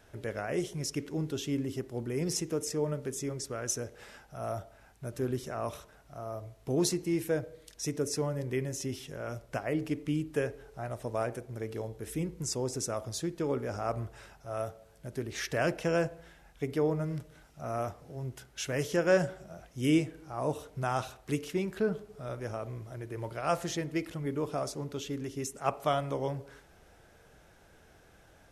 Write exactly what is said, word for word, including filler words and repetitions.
Bereichen. Es gibt unterschiedliche Problemsituationen beziehungsweise äh, natürlich auch äh, positive Situationen, in denen sich äh, Teilgebiete einer verwalteten Region befinden. So ist es auch in Südtirol. Wir haben äh, natürlich stärkere Regionen äh, und schwächere, äh, je auch nach Blickwinkel. Äh, wir haben eine demografische Entwicklung, die durchaus unterschiedlich ist, Abwanderung,